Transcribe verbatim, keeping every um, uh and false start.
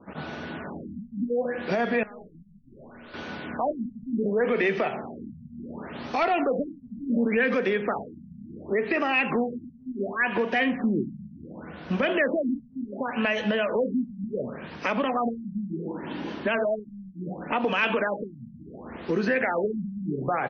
ebe ego dị ife a ọrụ mgbe gburu ego dị ife a esi m agụ agụ thank you mgbe m na-ese na obi abụrụ abụ m agụrụ akwụ oruzie ga-awụ bad